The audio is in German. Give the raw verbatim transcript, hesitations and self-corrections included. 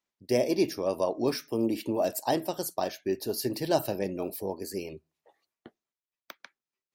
Der Editor war ursprünglich nur als einfaches Beispiel zur Scintilla-Verwendung vorgesehen.